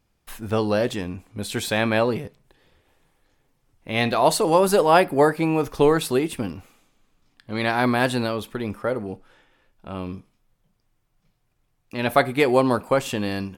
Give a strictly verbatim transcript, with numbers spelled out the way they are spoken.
the legend, Mister Sam Elliott. And also, what was it like working with Cloris Leachman? I mean, I imagine that was pretty incredible. Um, and if I could get one more question in,